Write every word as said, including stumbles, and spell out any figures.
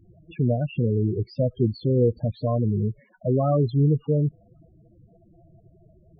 internationally accepted soil taxonomy allows uniform